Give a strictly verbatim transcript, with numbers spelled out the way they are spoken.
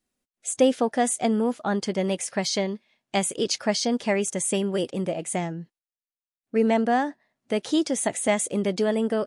Stay focused and move on to the next question, as each question carries the same weight in the exam. Remember, the key to success in the Duolingo